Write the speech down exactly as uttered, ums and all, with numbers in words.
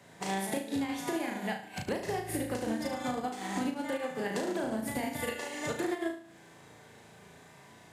素敵な人やんのワクワクすることの情報を森本陽子がどんどんお伝えする大人の